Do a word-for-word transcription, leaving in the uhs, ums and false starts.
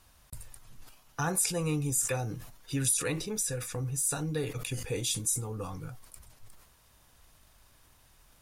Unslinging his gun, he restrained himself from his Sunday occupations no longer.